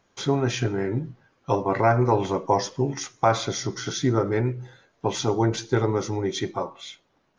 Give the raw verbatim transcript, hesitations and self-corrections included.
Al seu naixement, el barranc dels Apòstols passa successivament pels següents termes municipals.